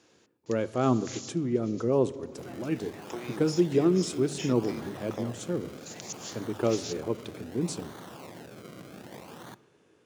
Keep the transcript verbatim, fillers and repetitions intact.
where I found that the two young girls were delighted because the young Swiss nobleman had no servants, and because they hoped to convince him.